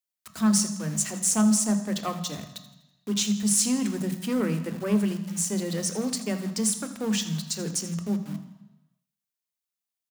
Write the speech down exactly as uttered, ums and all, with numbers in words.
consequence had some separate object, which he pursued with a fury that Waverley considered as altogether disproportioned to its importance.